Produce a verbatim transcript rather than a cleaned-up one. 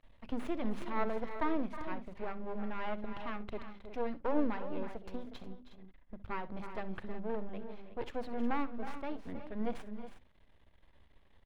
I consider Miss Harlowe the finest type of young woman I have encountered during all my years of teaching, replied Miss Duncan warmly, which was a remarkable statement from this